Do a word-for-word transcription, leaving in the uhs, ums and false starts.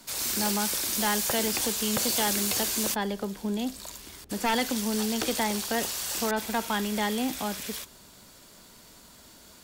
नमक डालकर इसको तीन से चार मिनट तक मसाले को भूनें। मसाले को भूनने के टाइम पर थोड़ा थोड़ा पानी डालें और फिर